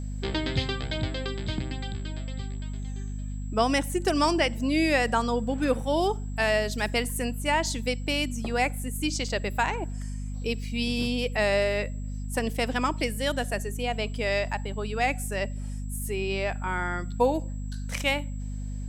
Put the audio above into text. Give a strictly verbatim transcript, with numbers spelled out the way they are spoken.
Bon, merci tout le monde d'être venu dans nos beaux bureaux. Euh, je m'appelle Cynthia, je suis V P du U X ici chez Shopify. Et puis, euh, ça nous fait vraiment plaisir de s'associer avec euh, Apéro U X. C'est un beau, très